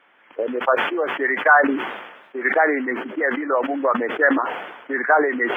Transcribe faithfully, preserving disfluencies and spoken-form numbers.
wamepatiwa serikali, serikali imesikia vile wabunge wamesema, serikali